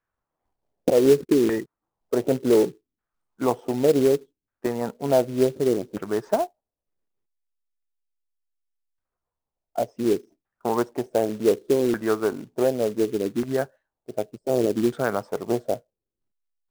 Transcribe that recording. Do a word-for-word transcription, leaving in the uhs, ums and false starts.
¿Sabías que, por ejemplo, los sumerios tenían una diosa de la cerveza? Así es. Como ves que está el dios sol, el dios del trueno, el dios de la lluvia, pues aquí está la diosa de la cerveza.